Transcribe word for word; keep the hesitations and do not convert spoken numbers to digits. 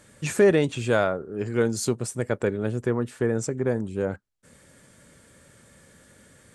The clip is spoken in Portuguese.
Diferente já. Rio Grande do Sul para Santa Catarina já tem uma diferença grande já.